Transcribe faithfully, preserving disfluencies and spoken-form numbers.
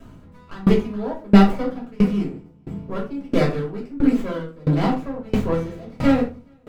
I'm making more natural complete view. Working together, we can preserve the natural resources and heritage